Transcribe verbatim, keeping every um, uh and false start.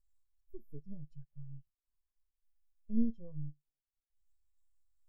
Video Joy. Enjoy.